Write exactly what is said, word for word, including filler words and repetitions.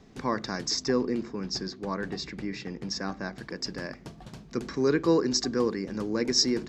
Apartheid still influences water distribution in South Africa today. The political instability and the legacy of